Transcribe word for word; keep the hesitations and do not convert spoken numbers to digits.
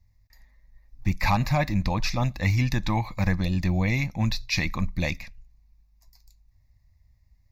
Bekanntheit in Deutschland erhielt er durch Rebelde Way und Jake und Blake.